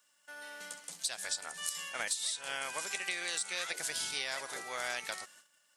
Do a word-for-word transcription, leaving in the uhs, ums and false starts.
Is that face or not? Alright, so what we're gonna do is go back over here where we were and got the